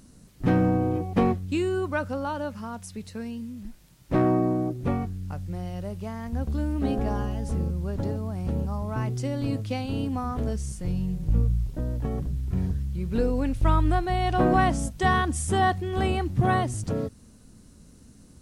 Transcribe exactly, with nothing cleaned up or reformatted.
You broke a lot of hearts between. I've met a gang of gloomy guys who were doing alright till you came on the scene. You blew in from the Middle West and certainly impressed